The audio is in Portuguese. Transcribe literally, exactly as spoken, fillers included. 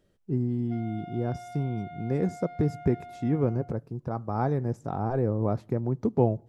E, e assim, nessa perspectiva, né, para quem trabalha nessa área, eu acho que é muito bom.